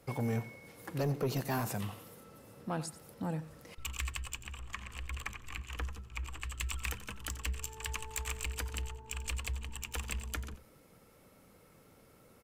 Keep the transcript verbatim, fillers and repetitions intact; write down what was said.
νοσοκομείο. Δεν υπήρχε κανένα θέμα. Μάλιστα. Ωραία.